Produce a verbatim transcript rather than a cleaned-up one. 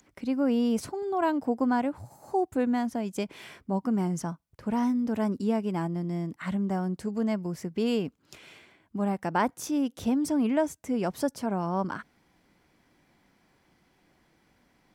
그리고 이 송노란 고구마를 호호 불면서 이제 먹으면서 도란도란 이야기 나누는 아름다운 두 분의 모습이 뭐랄까 마치 갬성 일러스트 엽서처럼